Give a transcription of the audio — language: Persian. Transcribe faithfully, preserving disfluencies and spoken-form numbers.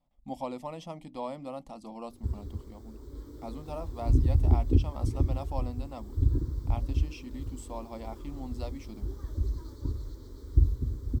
مخالفانش هم که دائم دارن تظاهرات میکنن تو خیابون. از اون طرف وضعیت ارتش هم اصلا به نفع آلنده نبود. ارتش شیلی تو سالهای اخیر منزوی شده بود.